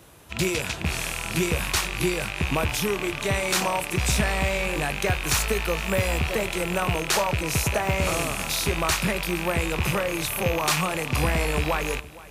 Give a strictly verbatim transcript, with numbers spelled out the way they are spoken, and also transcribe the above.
Yeah, yeah, yeah, my jewelry game off the chain. I got the sticker man thinking I'm a walking stain. uh, Shit, my pinky ring appraised for a hundred grand. And while you